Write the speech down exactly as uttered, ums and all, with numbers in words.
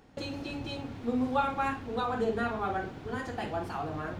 จริงจริงจริงมึงมึงว่างปะมึงว่างว่าเดือนหน้าประมาณวันน่าจะแต่งวันเสาร์แหละมั้ง